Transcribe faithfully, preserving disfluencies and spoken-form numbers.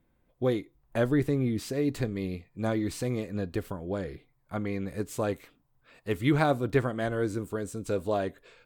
wait, everything you say to me, now you're saying it in a different way. I mean, it's like, if you have a different mannerism, for instance, of like,